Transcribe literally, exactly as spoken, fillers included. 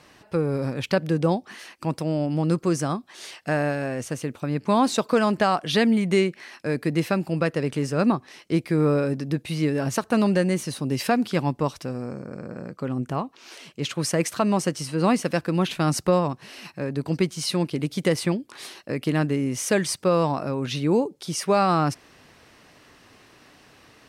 Euh, je tape dedans quand on m'en oppose un. Euh, ça, c'est le premier point. Sur Koh-Lanta, j'aime l'idée euh, que des femmes combattent avec les hommes et que euh, depuis un certain nombre d'années, ce sont des femmes qui remportent euh, Koh-Lanta. Et je trouve ça extrêmement satisfaisant. Il s'avère que moi, je fais un sport euh, de compétition qui est l'équitation, euh, qui est l'un des seuls sports euh, au J O qui soit un